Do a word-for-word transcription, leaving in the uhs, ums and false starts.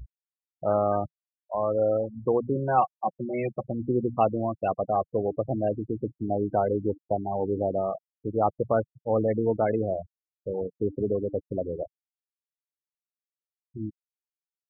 अ, और दो तीन मैं अपने पसंद की भी दिखा दूँगा, क्या पता आपको वो पसंद आए, क्योंकि कुछ नई गाड़ी गिफ्ट करना वो भी ज़्यादा, क्योंकि आपके पास ऑलरेडी वो गाड़ी है, तो तीसरी दोगे तो अच्छा लगेगा। हुँ।